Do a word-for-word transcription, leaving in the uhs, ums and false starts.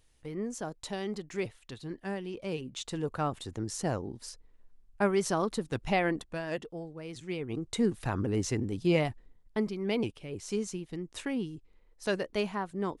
Dolphins are turned adrift at an early age to look after themselves, a result of the parent bird always rearing two families in the year, and in many cases even three, so that they have not